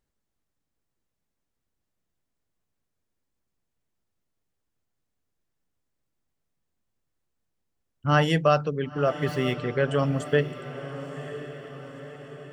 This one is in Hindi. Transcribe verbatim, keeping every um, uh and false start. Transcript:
हाँ, ये बात तो बिल्कुल आपकी सही है कि अगर जो हम उस पे